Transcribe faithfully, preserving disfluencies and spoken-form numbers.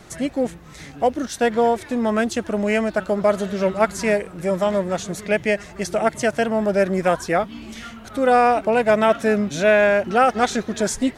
Oprócz tego w tym momencie promujemy taką bardzo dużą akcję wiązaną w naszym sklepie. Jest to akcja termomodernizacja, która polega na tym, że dla naszych uczestników